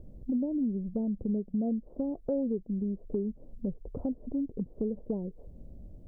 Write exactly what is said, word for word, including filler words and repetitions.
The money was run to make men far older than these two most confident and full of life.